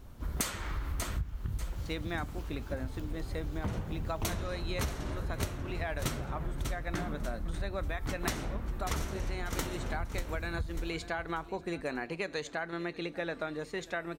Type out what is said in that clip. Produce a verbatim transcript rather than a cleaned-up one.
Save में आपको click करें, सिर्फ में सेव में आपको क्लिक अपना जो है ये तो सक्सेसफुली ऐड हो जाएगा। अब उसको क्या करना है बता दें। दूसरा एक बार बैक करना है तो आप फिर से यहाँ पे जो स्टार्ट का एक बटन है सिंपली स्टार्ट में आपको क्लिक करना है, ठीक है। तो स्टार्ट में मैं क्लिक कर लेता हूँ। जैसे स्टार्ट में